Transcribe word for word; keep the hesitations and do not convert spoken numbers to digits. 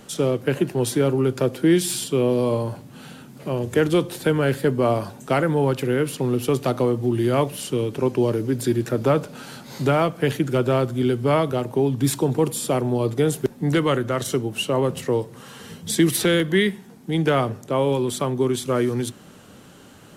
ფეხით მოსიარულეთათვის კერძოდ თემა ეხება გარემოვაჭრეებს, რომლებსაც დაკავებული აქვს ტროტუარები ძირითადად და ფეხით გადაადგილება გარკვეულ დისკომფორტს წარმოადგენს. მიმდებარედ არსებობს სავაჭრო სივრცეები, მინდა დავავალო სამგორის რაიონის